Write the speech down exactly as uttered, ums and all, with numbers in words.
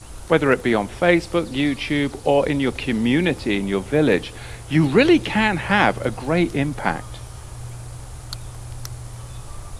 whether it be on Facebook, YouTube, or in your community, in your village, you really can have a great impact.